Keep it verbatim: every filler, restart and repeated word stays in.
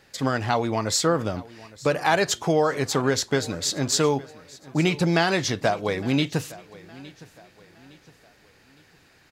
customer and how we want to serve them. But at its core, it's a risk business. And so we need to manage it that way. We need to